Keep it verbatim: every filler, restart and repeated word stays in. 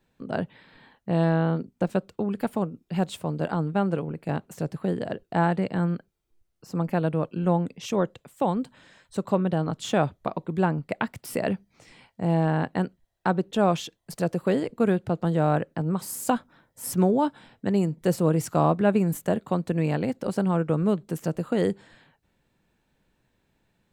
Där. Eh, därför att olika fond, hedgefonder använder olika strategier. Är det en, som man kallar då, long short fond, så kommer den att köpa och blanka aktier. Eh, en arbitrage-strategi går ut på att man gör en massa små men inte så riskabla vinster kontinuerligt. Och sen har du då multistrategi